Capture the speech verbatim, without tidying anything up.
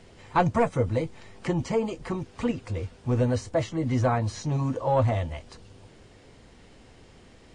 and preferably contain it completely with an especially designed snood or hairnet.